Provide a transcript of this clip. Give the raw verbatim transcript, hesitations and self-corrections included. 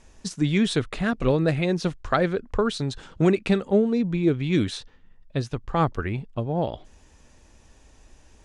is the use of capital in the hands of private persons when it can only be of use as the property of all.